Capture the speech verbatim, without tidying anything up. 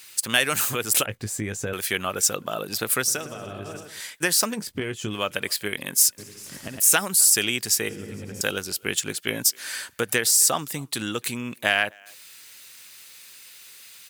So I, mean, I don't know what it's like to see a cell if you're not a cell biologist, but for a cell biologist, there's something spiritual about that experience. And it sounds silly to say a cell is a spiritual experience, but there's something to looking at